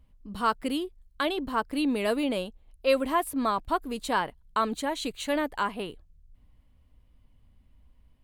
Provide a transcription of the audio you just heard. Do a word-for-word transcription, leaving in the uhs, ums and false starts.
भाकरी आणि भाकरी मिळविणे एवढाच माफक विचार आमच्या शिक्षणात आहे.